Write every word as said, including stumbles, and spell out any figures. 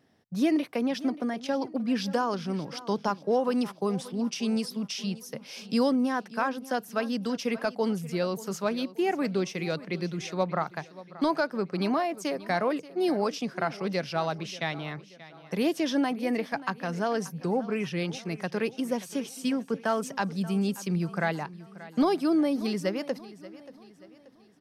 Генрих, конечно, поначалу убеждал жену, что такого ни в коем случае не случится, и он не откажется от своей дочери, как он сделал со своей первой дочерью от предыдущего брака. Но, как вы понимаете, король не очень хорошо держал обещания. Третья жена Генриха оказалась доброй женщиной, которая изо всех сил пыталась объединить семью короля. Но юная Елизавета